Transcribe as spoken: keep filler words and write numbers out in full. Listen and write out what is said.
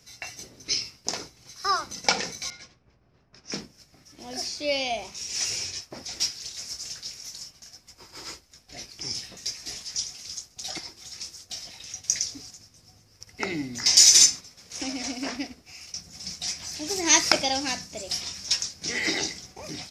哦，我去。हाथ से करो हाथ से